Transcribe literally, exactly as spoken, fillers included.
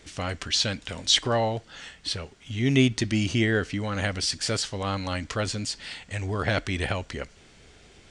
five percent don't scroll. So you need to be here if you want to have a successful online presence, and we're happy to help you.